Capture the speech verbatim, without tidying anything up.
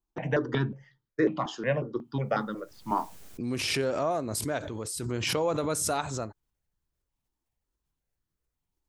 ده بجد تقطع شريانك بالطول بعد ما تسمعه. مش اه انا سمعته بس مش هو ده بس احزن